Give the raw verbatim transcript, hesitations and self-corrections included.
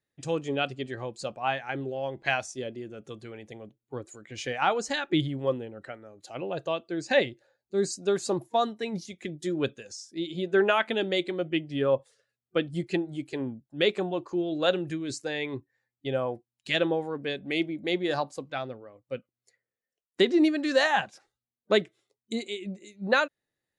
I told you not to get your hopes up. I, I'm long past the idea that they'll do anything with, with Ricochet. I was happy he won the Intercontinental title. I thought there's, hey, there's there's some fun things you could do with this. He, he, they're not going to make him a big deal, but you can you can make him look cool, let him do his thing, you know, get him over a bit. Maybe maybe it helps up down the road. But they didn't even do that. Like, it, it, not